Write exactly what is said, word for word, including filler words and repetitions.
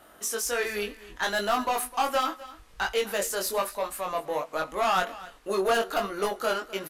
Mister Soiri, and a number of other uh, investors who have come from abroad. abroad. We welcome local investors.